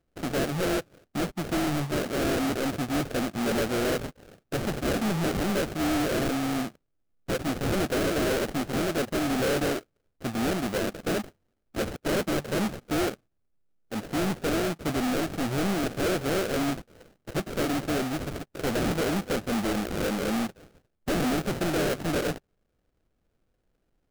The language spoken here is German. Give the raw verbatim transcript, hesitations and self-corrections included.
zu sagen, hey, möchten Sie nochmal äh, mit einem P V kämpfen oder so. Das ist vielleicht nochmal anders wie ähm, auf dem Perimeter, oder auf dem Perimeter können die Leute probieren, die Werkstatt. Das Partner kommt so in vielen Fällen zu den Menschen hin nach Hause und guckt halt in so dieses private Umfeld von denen drin. Und ja, die Menschen sind da, sind da echt